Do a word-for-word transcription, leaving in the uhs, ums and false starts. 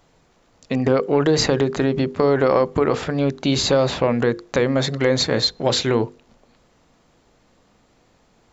In the older sedentary people, the output of new T cells from the thymus glands was low.